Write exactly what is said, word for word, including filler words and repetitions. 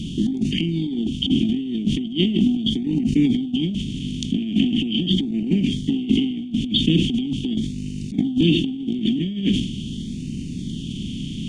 qui devait payer selon le plan Verdier à sa juste valeur et, et on constate donc une baisse de nos revenus